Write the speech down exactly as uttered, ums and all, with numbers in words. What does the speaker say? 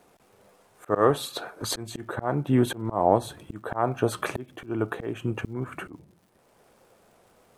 First, since you can't use a mouse, you can't just click to the location to move to.